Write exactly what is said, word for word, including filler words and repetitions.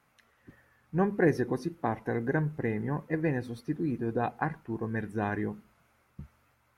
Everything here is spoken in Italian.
Non prese così parte al Gran Premio e venne sostituito da Arturo Merzario.